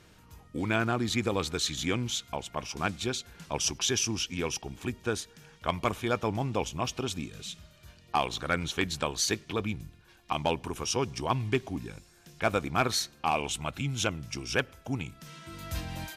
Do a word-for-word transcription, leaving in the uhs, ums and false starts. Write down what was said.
Una anàlisi de les decisions, els personatges, els successos i els conflictes que han perfilat el món dels nostres dies. Els grans fets del segle vint, amb el professor Joan B. Culla, cada dimarts als matins amb Josep Cuní.